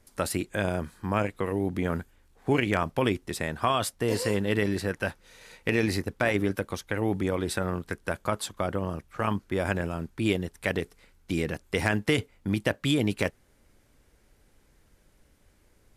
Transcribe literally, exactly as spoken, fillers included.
vastasi äh, Marco Rubion hurjaan poliittiseen haasteeseen edelliseltä, edellisiltä päiviltä, koska Rubio oli sanonut, että katsokaa Donald Trumpia, hänellä on pienet kädet, tiedättehän te, mitä pieni kädet